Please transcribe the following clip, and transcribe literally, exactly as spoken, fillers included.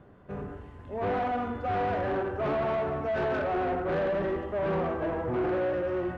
Once I had thought that I prayed for the way